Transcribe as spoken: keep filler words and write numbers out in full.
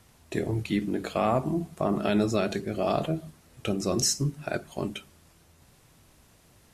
Der umgebende Graben war an einer Seite gerade und ansonsten halbrund.